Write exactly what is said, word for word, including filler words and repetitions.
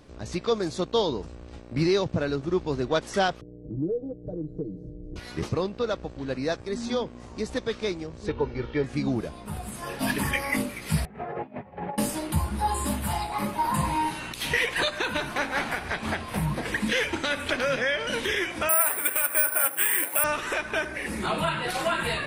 Así comenzó todo. Videos para los grupos de WhatsApp y luego para el Facebook. De pronto la popularidad creció y este pequeño se convirtió en figura. ¡Aguante, aguante!